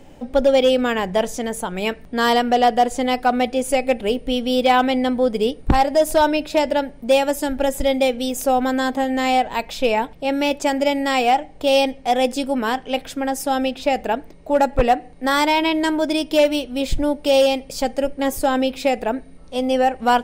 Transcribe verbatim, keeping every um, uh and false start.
മുപ്പത് വരെയുമാണ് ദർശന സമയം. നാലമ്പല ദർശന committee secretary P V Raman Namboothiri, Bharathaswami ക്ഷേത്രം Devaswom president V Somanathan Nair Akshaya, M A Chandran Nair, K N Rajikumar, Lakshmanaswami ക്ഷേത്രം കുടപ്പുലം, Narayanan Namboothiri, K V Vishnu, K N Shatrughnaswami ക്ഷേത്രം എന്നിവർ